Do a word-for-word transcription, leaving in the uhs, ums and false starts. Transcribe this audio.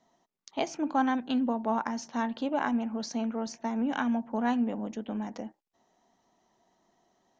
حس میکنم این بابا از ترکیب امیرحسین رستمی و عمو پورنگ به وجود اومده.